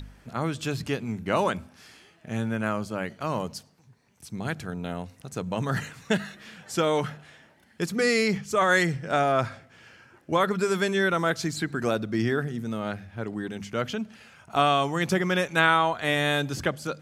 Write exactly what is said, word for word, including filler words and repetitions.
I was just getting going. And then I was like, oh, it's it's my turn now. That's a bummer. So it's me. Sorry. Uh, welcome to the Vineyard. I'm actually super glad to be here, even though I had a weird introduction. Uh, we're going to take a minute now and discuss,